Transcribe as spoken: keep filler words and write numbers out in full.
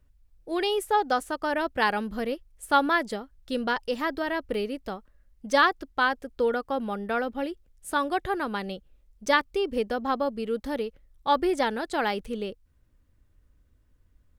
ଉଣେଇଶ ଦଶକର ପ୍ରାରମ୍ଭରେ ସମାଜ କିମ୍ବା ଏହାଦ୍ୱାରା ପ୍ରେରିତ ଜାତ୍-ପାତ୍ ତୋଡ଼କ ମଣ୍ଡଳ ଭଳି ସଂଗଠନମାନେ ଜାତି ଭେଦଭାବ ବିରୁଦ୍ଧରେ ଅଭିଯାନ ଚଳାଇଥିଲେ ।